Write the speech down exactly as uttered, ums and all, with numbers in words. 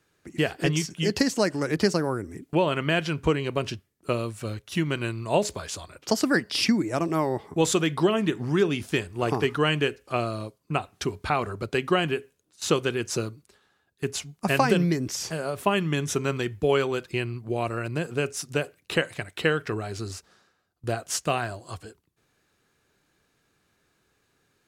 beef. Yeah, and you, you, it tastes like it tastes like organ meat. Well, and imagine putting a bunch of of uh, cumin and allspice on it. It's also very chewy. I don't know. Well, so they grind it really thin. Like huh. they grind it uh, not to a powder, but they grind it so that it's a it's a fine then, mince. A fine mince, and then they boil it in water, and that, that's that char- kind of characterizes that style of it.